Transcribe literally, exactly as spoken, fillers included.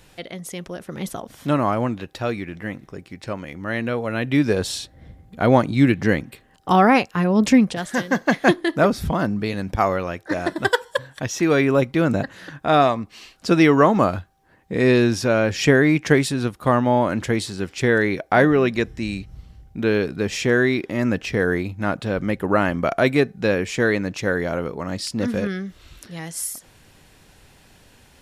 it and sample it for myself. No, no, I wanted to tell you to drink. Like you tell me, Miranda, when I do this, I want you to drink. All right, I will drink, Justin. That was fun being in power like that. I see why you like doing that. Um, so the aroma is uh, sherry, traces of caramel, and traces of cherry. I really get the the the sherry and the cherry, not to make a rhyme, but I get the sherry and the cherry out of it when I sniff mm-hmm. it. Yes.